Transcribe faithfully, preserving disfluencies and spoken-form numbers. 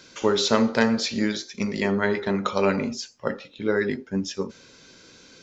were sometimes used in the American colonies, particularly Pennsylvania.